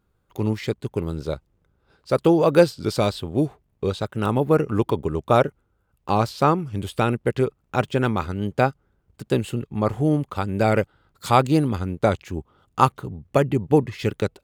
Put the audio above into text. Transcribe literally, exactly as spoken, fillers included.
کُنوُہ شیتھ تہٕ کُنونزاہ ستووُہ اگست زٕ ساس وُہ ٲس اکھ نامور لُکہٕ گلوکار آسام ہندوستان پٮ۪ٹھٕ ارچنا مہانتا تہٕ تٔمۍ سُنٛد مرحوٗم خانٛدار کھاگیٚن مہانتا چھُ اکھ بڑِ بوٚڑ شِرکت۔